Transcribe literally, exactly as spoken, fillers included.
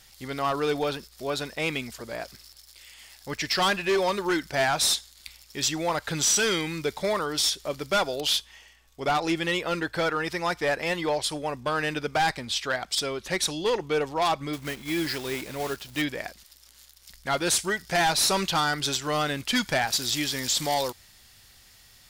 even though I really wasn't wasn't aiming for that. What you're trying to do on the root pass is you want to consume the corners of the bevels without leaving any undercut or anything like that, and you also want to burn into the back end strap. So it takes a little bit of rod movement usually in order to do that. Now this root pass sometimes is run in two passes using a smaller.